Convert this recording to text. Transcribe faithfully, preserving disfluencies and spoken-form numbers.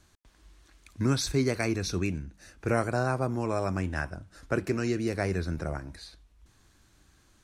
No es feia gaire sovint, però agradava molt a la mainada, perquè no hi havia gaires entrebancs.